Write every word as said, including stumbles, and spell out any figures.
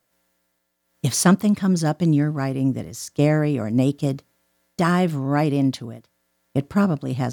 If something comes up in your writing that is scary or naked, dive right into it. It probably has